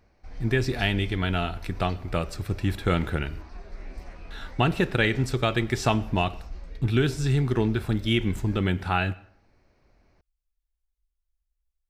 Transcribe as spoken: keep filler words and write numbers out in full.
in der Sie einige meiner Gedanken dazu vertieft hören können. Manche traden sogar den Gesamtmarkt und lösen sich im Grunde von jedem fundamentalen